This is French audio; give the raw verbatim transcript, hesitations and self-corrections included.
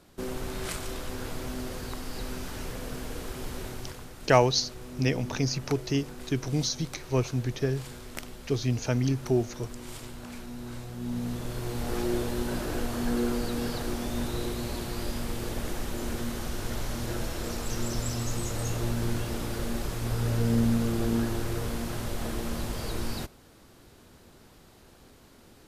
Gauss, né en principauté de Brunswick-Wolfenbüttel, dans une famille pauvre.